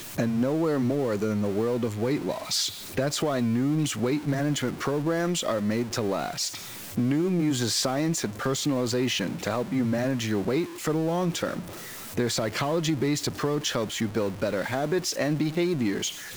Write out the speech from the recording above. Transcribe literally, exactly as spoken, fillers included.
and nowhere more than in the world of weight loss. That's why Noom's weight management programs are made to last. Noom uses science and personalization to help you manage your weight for the long term. Their psychology-based approach helps you build better habits and behaviors